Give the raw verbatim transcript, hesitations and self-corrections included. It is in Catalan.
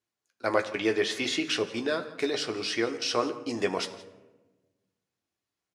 La majoria dels físics opina que les solucions són indemostrables.